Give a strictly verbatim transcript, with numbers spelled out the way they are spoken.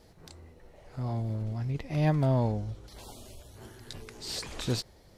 Oh, I need ammo. It's just